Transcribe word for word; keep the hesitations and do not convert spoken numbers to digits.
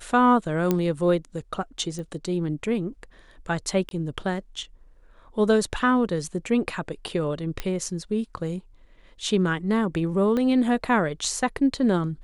Father only avoided the clutches of the demon drink by taking the pledge, or those powders the drink habit cured in Pearson's Weekly. She might now be rolling in her carriage second to none